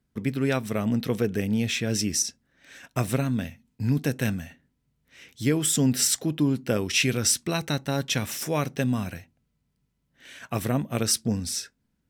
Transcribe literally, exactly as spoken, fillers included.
vorbit lui Avram într-o vedenie și a zis: Avrame, nu te teme. Eu sunt scutul tău și răsplata ta cea foarte mare. Avram a răspuns: